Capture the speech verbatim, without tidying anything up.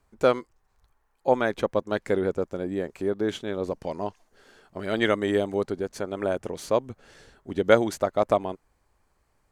Szerintem amely csapat megkerülhetetlen egy ilyen kérdésnél, az a Pana, ami annyira mélyen volt, hogy egyszerűen nem lehet rosszabb. Ugye behúzták Ataman